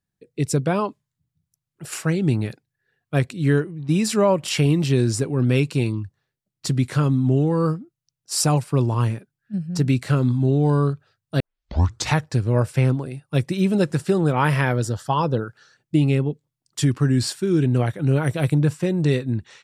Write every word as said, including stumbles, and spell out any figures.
it's about framing it. Like you're, these are all changes that we're making to become more self-reliant, mm-hmm. to become more like protective of our family. Like the, even like the feeling that I have as a father, being able to produce food and know I can, know I, I can defend it and